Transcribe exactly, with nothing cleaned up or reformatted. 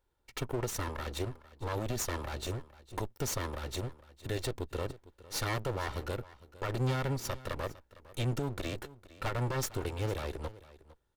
രാഷ്ട്രകൂട സാമ്രാജ്യം, മൗര്യ സാമ്രാജ്യം, ഗുപ്ത സാമ്രാജ്യം, രജപുത്രർ, ശാതവാഹകർ, പടിഞ്ഞാറൻ സത്രപർ, ഇന്തോ ഗ്രീക്ക്, കടമ്പാസ് തുടങ്ങിയവരായിരുന്നു.